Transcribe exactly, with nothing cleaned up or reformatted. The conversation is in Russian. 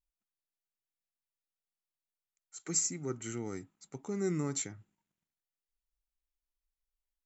спасибо джой спокойной ночи